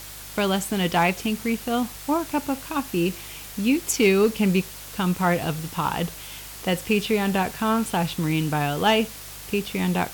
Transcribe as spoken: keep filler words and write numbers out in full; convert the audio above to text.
For less than a dive tank refill or a cup of coffee, you too can become part of the pod. That's patreon.com slash marinebiolife, patreon.com